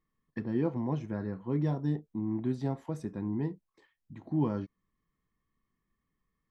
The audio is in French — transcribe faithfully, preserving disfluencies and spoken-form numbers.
Et d'ailleurs, moi, je vais aller regarder une deuxième fois cet animé. Du coup, euh,